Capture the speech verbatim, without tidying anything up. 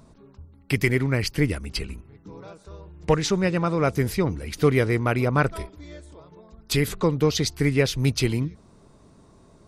que tener una estrella Michelin. Por eso me ha llamado la atención la historia de María Marte, chef con dos estrellas Michelin,